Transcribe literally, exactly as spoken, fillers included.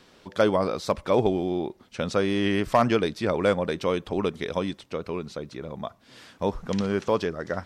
計劃十九號詳細翻咗嚟之後呢，我哋再討論，其實可以再討論細節啦，好嘛？好，咁多謝大家。